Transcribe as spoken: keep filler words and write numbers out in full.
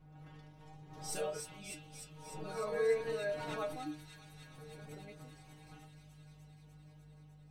So, you look over to the left one.